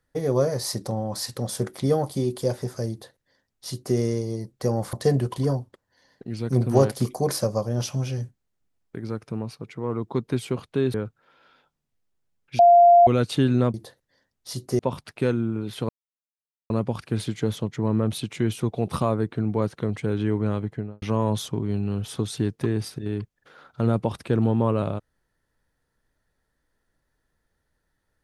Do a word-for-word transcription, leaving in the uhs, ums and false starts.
Et ouais, c'est ton, c'est ton seul client qui, qui a fait faillite. Si t'es, t'es en fontaine de clients, une Exactement, boîte qui coule, ça va rien changer. exactement ça. Tu vois, le côté sûreté, c'est, euh, volatile Si t'es, n'importe quelle, sur n'importe quelle situation. Tu vois, même si tu es sous contrat avec une boîte, comme tu as dit, ou bien avec une agence ou une société, c'est à n'importe quel moment là.